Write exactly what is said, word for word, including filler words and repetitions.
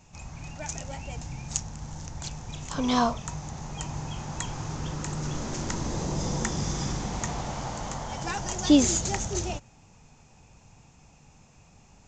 Grab my weapon. Oh no. I grabbed my weapon He's... just in case.